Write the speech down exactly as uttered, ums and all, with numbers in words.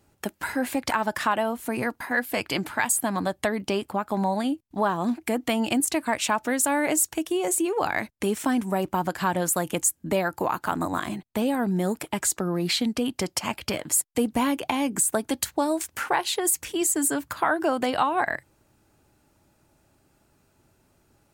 The perfect avocado for your perfect impress them on the third date guacamole? Well, good thing Instacart shoppers are as picky as you are. They find ripe avocados like it's their guac on the line. They are milk expiration date detectives. They bag eggs like the twelve precious pieces of cargo they are.